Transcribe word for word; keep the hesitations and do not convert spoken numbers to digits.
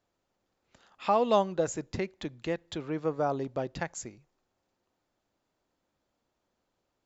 How long does it take to get to River Valley by taxi?